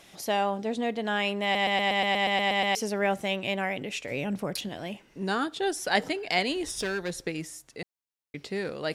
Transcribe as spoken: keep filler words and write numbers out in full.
So there's no denying that this is a real thing in our industry, unfortunately. Not just, I think any service-based industry too. Like